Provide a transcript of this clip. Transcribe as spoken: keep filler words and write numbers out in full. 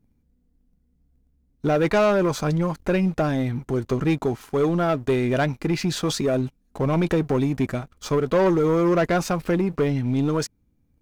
La década de los años treinta en Puerto Rico fue una de gran crisis social, económica y política, sobre todo luego del huracán San Felipe en mil novecientos